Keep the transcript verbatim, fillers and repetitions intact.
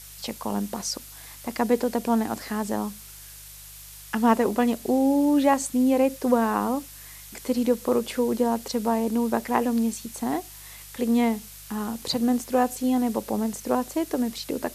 ještě kolem pasu, tak aby to teplo neodcházelo. A máte úplně úžasný rituál, který doporučuji udělat třeba jednou, dvakrát do měsíce, klidně před menstruací nebo po menstruaci, to mi přijdou tak